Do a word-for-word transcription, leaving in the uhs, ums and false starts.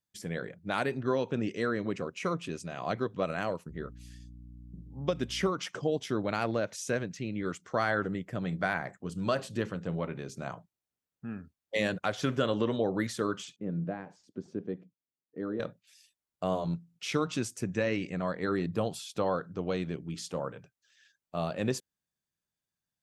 Houston area. Now, I didn't grow up in the area in which our church is now. I grew up about an hour from here. But the church culture when I left seventeen years prior to me coming back was much different than what it is now. Hmm. And I should have done a little more research in that specific area. Um, churches today in our area don't start the way that we started. Uh, and this